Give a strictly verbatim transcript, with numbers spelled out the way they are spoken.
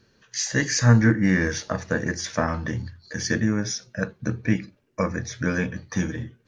Six hundred years after its founding, the city was at the peak of its building activity.